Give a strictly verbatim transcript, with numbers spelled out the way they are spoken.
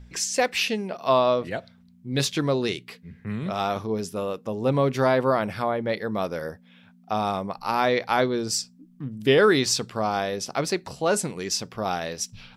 exception of yep. Mister Malik, mm-hmm. uh, who was the, the limo driver on How I Met Your Mother. Um, I I was very surprised. I would say pleasantly surprised